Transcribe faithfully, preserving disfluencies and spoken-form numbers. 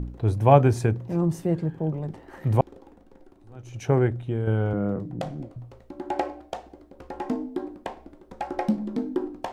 to je dvadeset... Imam svijetli pogled. Dva... Znači čovjek je...